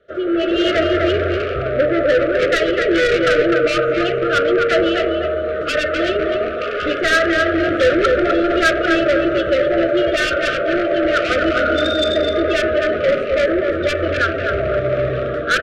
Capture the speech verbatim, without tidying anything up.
मेरी ये रही थी, मुझे जरूर बताइए कमेंट बॉक्स में कमेंट करिए और अपने विचार जरूर छोड़िए कि आपको ये रेसिपी कैसे लगी, क्या आप चाहते हैं कि मैं और भी वीडियोस इस तरीके की आपके पास पोस्ट करूँ या फिर ना।